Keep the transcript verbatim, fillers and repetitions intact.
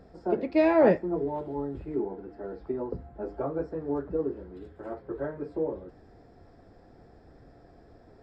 Get your carrot! Casting a warm orange hue over the terrace fields as Ganga Singh worked diligently, perhaps preparing the soil